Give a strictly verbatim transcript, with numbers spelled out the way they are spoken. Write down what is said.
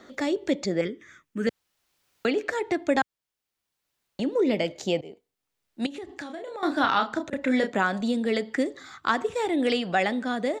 கைப்பற்றுதல் முதல் வெளிக்காட்டப்படாமையும் உள்ளடக்கியது. மிக கவனமாக ஆக்கப்பட்டுள்ள பிராந்தியங்களுக்கு அதிகாரங்களை வழங்காத